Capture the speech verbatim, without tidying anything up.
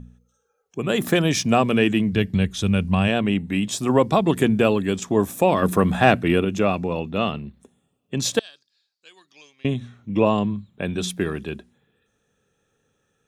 When they finished nominating Dick Nixon at Miami Beach, the Republican delegates were far from happy at a job well done. Instead, they were gloomy, glum, and dispirited.